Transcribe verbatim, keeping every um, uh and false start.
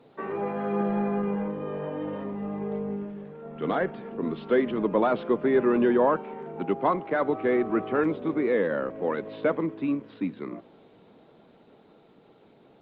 Tonight, from the stage of the Belasco Theater in New York, the DuPont Cavalcade returns to the air for its seventeenth season.